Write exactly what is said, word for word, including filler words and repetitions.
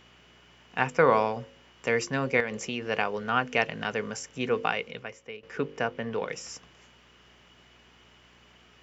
After all, there is no guarantee that I will not get another mosquito bite if I stay cooped up indoors.